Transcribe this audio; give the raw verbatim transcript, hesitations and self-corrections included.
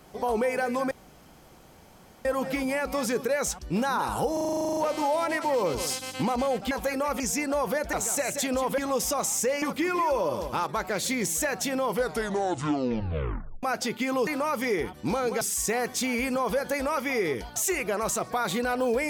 Palmeira número quinhentos e três, na Rua do Ônibus. Mamão quinhentos e nove e noventa, sete e noventa, só seis o quilo. Abacaxi sete e noventa e nove. Mate quilo e nove. Manga sete e noventa e nove. Siga nossa página no